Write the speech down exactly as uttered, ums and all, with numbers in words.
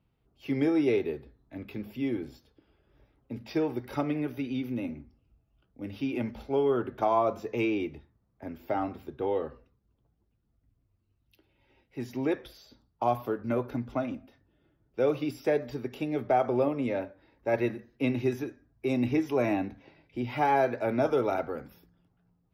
humiliated and confused, until the coming of the evening, when he implored God's aid and found the door. His lips offered no complaint, though he said to the king of Babylonia that in his, in his land he had another labyrinth,